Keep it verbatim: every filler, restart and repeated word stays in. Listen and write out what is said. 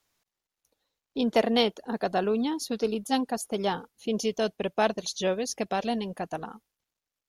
Internet a Catalunya s'utilitza en castellà, fins i tot per part dels joves que parlen en català.